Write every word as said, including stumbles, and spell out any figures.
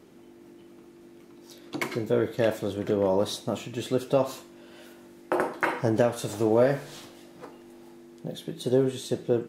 Being very careful as we do all this. That should just lift off and out of the way. Next bit to do is just simply